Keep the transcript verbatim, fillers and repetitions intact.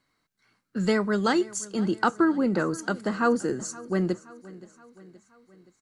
There were lights in the upper windows of the houses when the